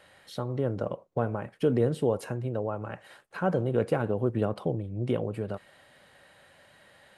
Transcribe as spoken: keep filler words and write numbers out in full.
商店的外卖，就连锁餐厅的外卖，它的那个价格会比较透明一点，我觉得。